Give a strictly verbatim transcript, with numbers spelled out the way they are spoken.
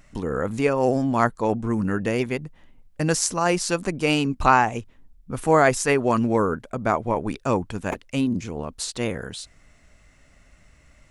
sampler of the old Marco Brunner, David, and a slice of the game pie before I say one word about what we owe to that angel upstairs.